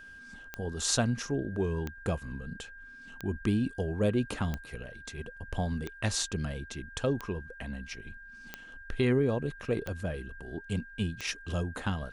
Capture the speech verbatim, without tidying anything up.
for the central world government would be already calculated upon the estimated total of energy periodically available in each locality.